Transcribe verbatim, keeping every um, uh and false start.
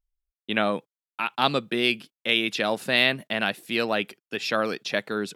you know, I- I'm a big A H L fan, and I feel like the Charlotte Checkers